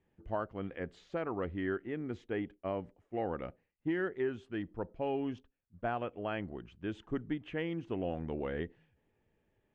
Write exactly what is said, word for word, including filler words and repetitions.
Parkland, et cetera here in the state of Florida. Here is the proposed ballot language. This could be changed along the way.